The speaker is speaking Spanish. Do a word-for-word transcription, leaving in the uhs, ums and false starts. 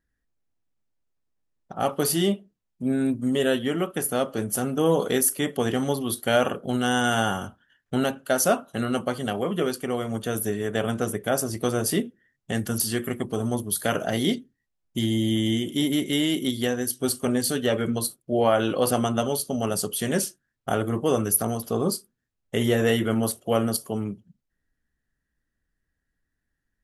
Ah, pues sí. Mm, Mira, yo lo que estaba pensando es que podríamos buscar una, una casa en una página web. Ya ves que luego hay muchas de, de rentas de casas y cosas así. Entonces yo creo que podemos buscar ahí y, y, y, y y ya después con eso ya vemos cuál, o sea, mandamos como las opciones al grupo donde estamos todos y ya de ahí vemos cuál nos, con